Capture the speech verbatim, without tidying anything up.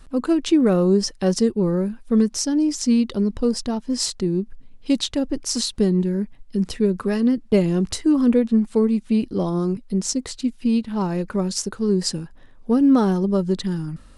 Okochi rose, as it were, from its sunny seat on the post office stoop, hitched up its suspender, and threw a granite dam two hundred and forty feet long and sixty feet high across the Colusa, one mile above the town.